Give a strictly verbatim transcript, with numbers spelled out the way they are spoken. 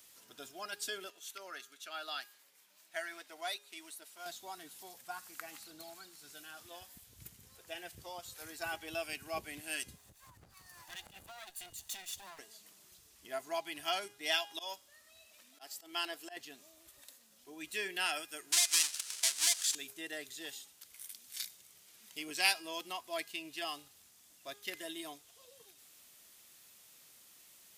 But there's one or two little stories which I like. Hereward the Wake, he was the first one who fought back against the Normans as an outlaw. But then of course there is our beloved Robin Hood. And it divides into two stories. You have Robin Hood, the outlaw, that's the man of legend. But we do know that Robin of Locksley did exist. He was outlawed not by King John, by Coeur de Lion.